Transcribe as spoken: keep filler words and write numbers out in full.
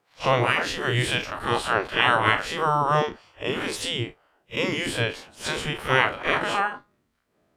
So in wide receiver usage across our entire wide receiver room, and you can see in usage, since we come out of the Panthers are,